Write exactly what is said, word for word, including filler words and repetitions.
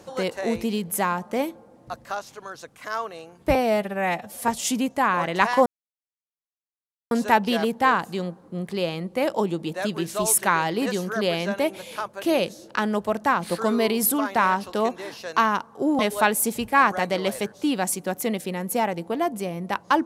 utilizzate per facilitare la contabilità di un, un cliente o gli obiettivi fiscali di un cliente, che hanno portato come risultato a una falsificata dell'effettiva situazione finanziaria di quell'azienda, al